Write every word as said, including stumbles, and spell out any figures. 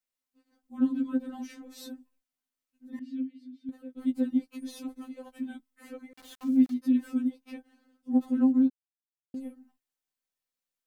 au lendemain de l'Anschluss, les services britanniques surveillèrent une furieuse comédie téléphonique entre l'Angleterre